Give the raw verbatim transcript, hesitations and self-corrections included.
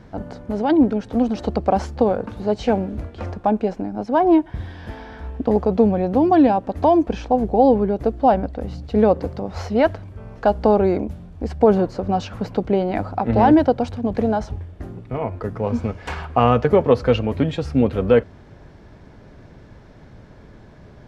От названия думаю, что нужно что-то простое. Зачем каких-то помпезные названия? Долго думали-думали, а потом пришло в голову лед и пламя. То есть лед — это свет, который используется в наших выступлениях, а угу. пламя — это то, что внутри нас. О, как классно. А такой вопрос, скажем, вот люди сейчас смотрят, да?